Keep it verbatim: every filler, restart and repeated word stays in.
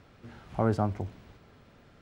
horizontal.